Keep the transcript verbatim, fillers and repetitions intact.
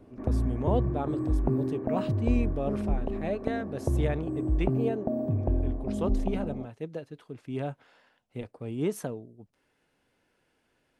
تصميمات، بعمل تصميماتي براحتي، برفع الحاجة، بس يعني الدنيا ال- الكورسات فيها لما هتبدأ تدخل فيها هي كويسة